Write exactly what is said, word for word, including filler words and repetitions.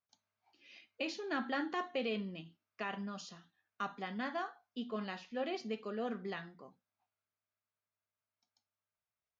Es una planta perenne, carnosa, aplanada y con las flores de color blanco.